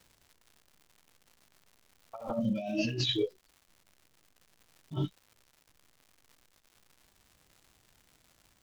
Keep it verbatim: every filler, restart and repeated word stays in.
بقى الأسود.